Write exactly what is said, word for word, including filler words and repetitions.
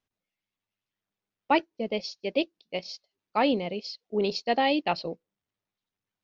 Patjadest ja tekkidest Kaineris unistada ei tasu.